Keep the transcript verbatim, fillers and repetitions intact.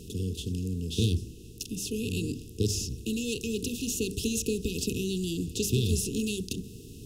Clarkson Nunes. Yeah. That's right. And, That's, you know, I would definitely say please go back to Al-Anon, just yeah. because, you know,